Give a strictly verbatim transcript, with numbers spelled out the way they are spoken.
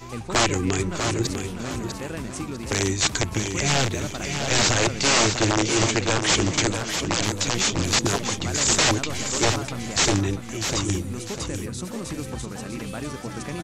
greater mindfulness ways could be added, as I did in the introduction to meditation is not what you think, it's an eighteen.